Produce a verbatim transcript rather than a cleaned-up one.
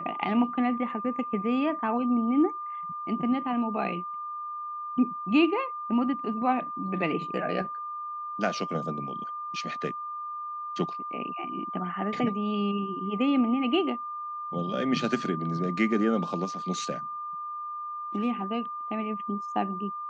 انا ممكن ادي حضرتك هديه تعويض مننا انترنت على الموبايل جيجا لمده اسبوع ببلاش، ايه رايك؟ لا شكرا يا فندم، والله مش محتاج، شكرا. يعني طب حضرتك دي هديه مننا جيجا. والله مش هتفرق بالنسبه لي، الجيجا دي انا بخلصها في نص ساعه. ليه حضرتك بتعمل ايه في نص ساعه بالجيجا؟